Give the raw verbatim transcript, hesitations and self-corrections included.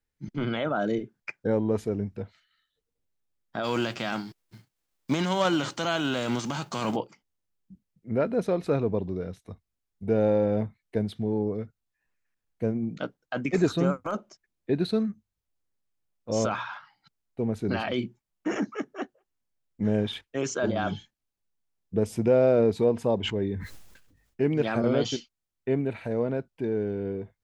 عيب عليك. يلا اسأل انت. هقول لك يا عم، مين هو اللي اخترع المصباح الكهربائي؟ لا ده سؤال سهل برضه ده يا اسطى. ده كان اسمه، كان أد- اديك اديسون. اختيارات. اديسون. اه. صح. توماس اديسون. لعيب. ماشي. اسأل يا عم. قول. بس ده سؤال صعب شوية. ايه من يا عم الحيوانات، ماشي. ايه من الحيوانات آه،